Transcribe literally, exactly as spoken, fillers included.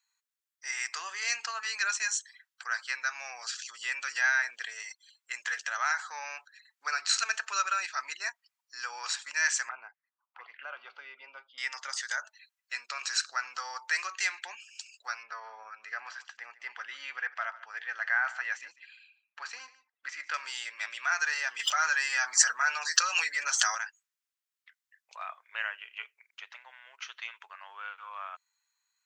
Eh, todo bien, todo bien, gracias. Por aquí andamos fluyendo ya entre, entre el trabajo. Bueno, yo solamente puedo ver a mi familia los fines de semana, porque claro, yo estoy viviendo aquí en otra ciudad. Entonces, cuando tengo tiempo, cuando digamos este, tengo tiempo libre para poder ir a la casa y así, pues sí, visito a mi, a mi madre, a mi padre, a mis hermanos y todo muy bien hasta ahora. Wow, mira, yo, yo, yo tengo mucho tiempo que no veo a,